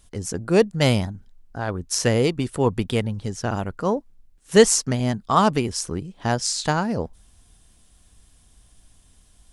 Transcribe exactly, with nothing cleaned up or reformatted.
is a good man, I would say before beginning his article. This man obviously has style.